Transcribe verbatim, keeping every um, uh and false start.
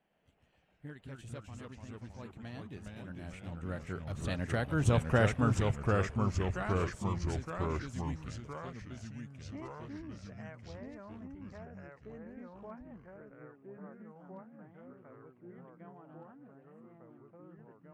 Here to catch us up on everything from Flight Command is International Director of Santa Trackers, Elf Crashmer, Elf Crashmer, Elf Crashmer, Elf Crashmer. It's been a busy weekend.